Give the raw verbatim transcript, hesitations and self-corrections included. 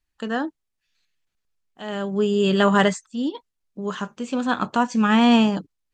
كده. آه ولو هرستيه وحطيتي مثلا قطعتي معاه